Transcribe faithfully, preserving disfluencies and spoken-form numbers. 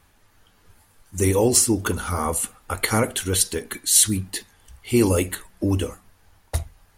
They also can have a characteristic sweet, hay-like odor.